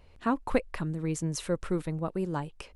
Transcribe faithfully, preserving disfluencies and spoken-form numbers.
How quick come the reasons for approving what we like.